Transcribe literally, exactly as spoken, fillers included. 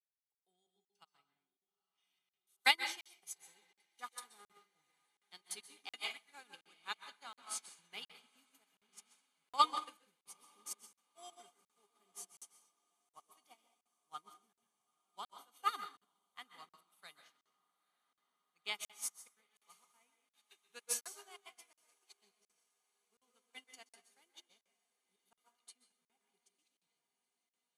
all time. Friendship Festival just around the corner, and soon every pony would have the dance to make new friends, bond of goods, and see all of the four princesses. One for day, one for night, one for family, and one for friendship. The guests' spirits were high, but so were their expectations. Will the Princess of Friendship live up to her reputation?